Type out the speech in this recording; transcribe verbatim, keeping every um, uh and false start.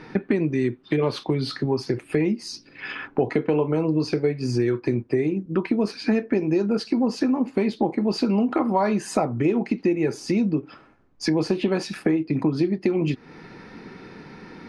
arrepender pelas coisas que você fez, porque pelo menos você vai dizer, eu tentei, do que você se arrepender das que você não fez, porque você nunca vai saber o que teria sido se você tivesse feito. Inclusive tem um